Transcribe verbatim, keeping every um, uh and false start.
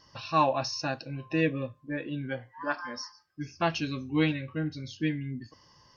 how I sat on a table there in the blackness, with patches of green and crimson swimming before